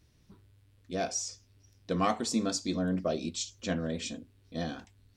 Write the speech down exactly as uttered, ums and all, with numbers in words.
Yes. Democracy must be learned by each generation. Yeah.